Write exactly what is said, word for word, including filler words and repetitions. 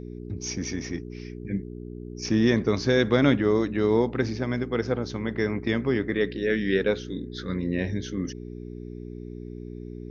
Sí, sí, sí. En- Sí, entonces, bueno, yo, yo precisamente por esa razón me quedé un tiempo. Yo quería que ella viviera su, su niñez en su